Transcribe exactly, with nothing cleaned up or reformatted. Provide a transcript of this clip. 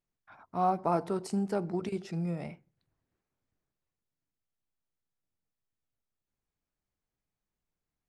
아, 맞아. 진짜 물이 중요해.